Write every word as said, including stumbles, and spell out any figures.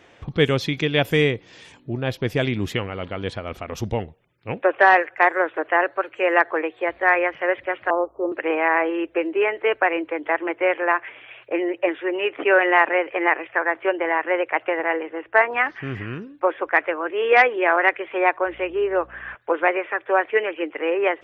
pero sí que le hace una especial ilusión a la alcaldesa de Alfaro, supongo, ¿no? Total, Carlos, total, porque la colegiata ya sabes que ha estado siempre ahí pendiente para intentar meterla en, en su inicio en la red, en la restauración de la red de catedrales de España, uh-huh. por su categoría, y ahora que se haya conseguido pues varias actuaciones, y entre ellas